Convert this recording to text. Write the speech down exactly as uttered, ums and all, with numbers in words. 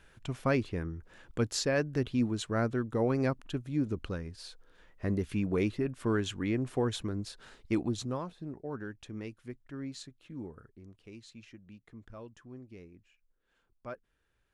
to fight him, but said that he was rather going up to view the place, and if he waited for his reinforcements, it was not in order to make victory secure in case he should be compelled to engage, but